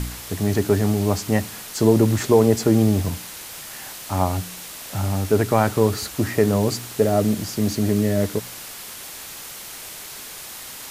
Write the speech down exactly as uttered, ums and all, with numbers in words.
tak mi řekl, že mu vlastně celou dobu šlo o něco jiného. A, a to je taková jako zkušenost, která si myslím, že mě jako